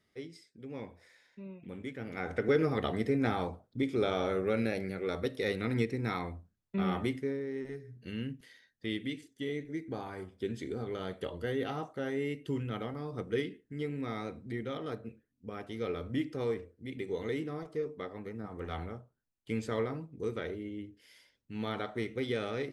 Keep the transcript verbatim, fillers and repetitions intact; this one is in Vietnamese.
ấy, đúng không? Ừ. Mình biết rằng à, trang web nó hoạt động như thế nào, biết là frontend hoặc là backend nó như thế nào, à, Ừ. biết cái ừ, thì biết chế viết bài chỉnh sửa hoặc là chọn cái app cái tool nào đó nó hợp lý, nhưng mà điều đó là bà chỉ gọi là biết thôi, biết để quản lý nó chứ bà không thể nào mà làm đó chuyên sâu lắm. Bởi vậy mà đặc biệt bây giờ ấy